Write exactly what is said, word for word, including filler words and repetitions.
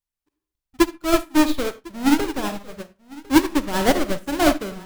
Because the show വീണ്ടും കാണിച്ചത് എനിക്ക് വളരെ രസമായി തോന്നി.